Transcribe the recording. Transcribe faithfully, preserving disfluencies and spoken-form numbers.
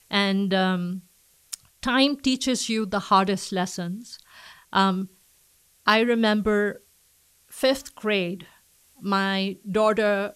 And um, time teaches you the hardest lessons. Um, I remember fifth grade, my daughter